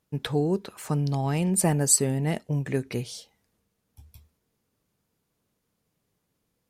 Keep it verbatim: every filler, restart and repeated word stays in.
den Tod von neun seiner Söhne unglücklich.